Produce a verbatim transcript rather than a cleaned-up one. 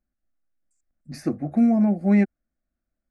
実は僕もあの翻訳